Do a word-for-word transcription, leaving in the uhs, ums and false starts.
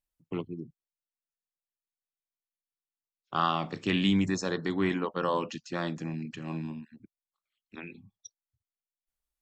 quello che... Ah, perché il limite sarebbe quello, però oggettivamente non, cioè, non- non-